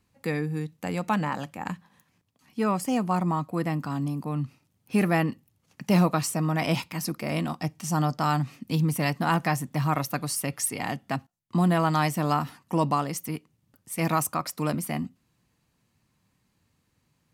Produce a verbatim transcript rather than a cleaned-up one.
köyhyyttä, jopa nälkää. Joo, se ei ole varmaan kuitenkaan niin kuin hirveän tehokas semmoinen ehkäisykeino, että sanotaan ihmisille, että no älkää sitten harrastako seksiä, että monella naisella globaalisti se raskaaksi tulemisen